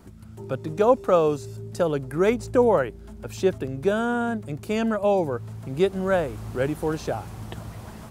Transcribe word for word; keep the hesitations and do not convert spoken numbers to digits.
But the GoPros tell a great story of shifting gun and camera over and getting Ray ready for the shot.